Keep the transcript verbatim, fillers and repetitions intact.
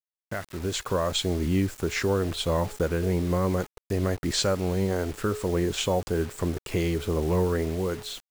After this crossing, the youth assured himself that at any moment they might be suddenly and fearfully assaulted from the caves of the lowering woods.